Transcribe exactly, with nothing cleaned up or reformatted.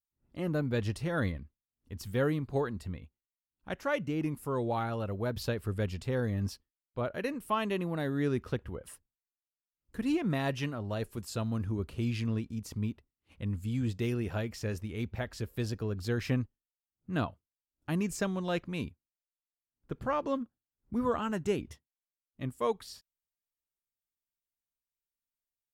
And I'm vegetarian. It's very important to me. I tried dating for a while at a website for vegetarians, but I didn't find anyone I really clicked with. Could he imagine a life with someone who occasionally eats meat and views daily hikes as the apex of physical exertion? No. I need someone like me. The problem? We were on a date. And folks,